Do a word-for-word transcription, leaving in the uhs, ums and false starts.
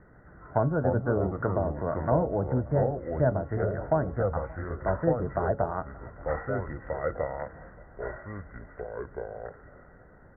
黄色这个字我更不好说，然后我就现现在把这个换一下啊，把这个给拔一拔，把这个给拔一拔，把这个给拔一拔。